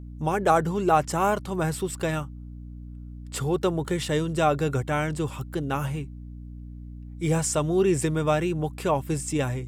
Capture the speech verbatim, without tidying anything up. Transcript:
मां ॾाढो लाचार थो महसूसु कयां, छो त मूंखे शयुनि जा अघ घटाइण जो हक़ नाहे। इहा समूरी ज़िमेवारी मुख्य आफ़ीस जी आहे।